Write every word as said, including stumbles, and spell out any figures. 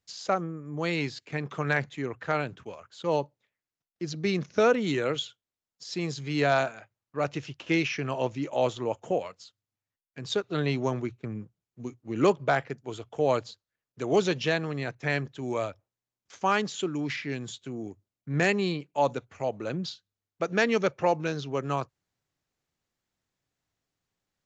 some ways can connect to your current work. So it's been thirty years since the uh, ratification of the Oslo Accords. And certainly when we can we, we look back at those accords, there was a genuine attempt to uh, find solutions to many of the problems, but many of the problems were not